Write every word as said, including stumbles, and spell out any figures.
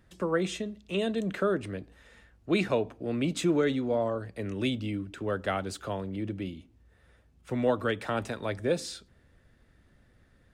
inspiration, and encouragement we hope will meet you where you are and lead you to where God is calling you to be. For more great content like this,